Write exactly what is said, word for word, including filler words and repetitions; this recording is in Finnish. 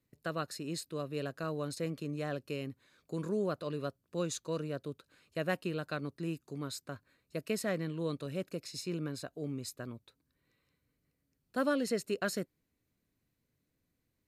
tavaksi istua vielä kauan senkin jälkeen, kun ruuat olivat pois korjatut ja väki lakannut liikkumasta ja kesäinen luonto hetkeksi silmänsä ummistanut. Tavallisesti aset